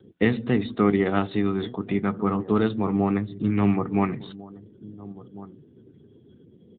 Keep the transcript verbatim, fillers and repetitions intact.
Esta historia ha sido discutida por autores mormones y no mormones.